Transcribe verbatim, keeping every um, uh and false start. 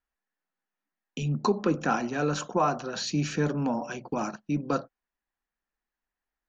In Coppa Italia la squadra si fermò ai quarti battendo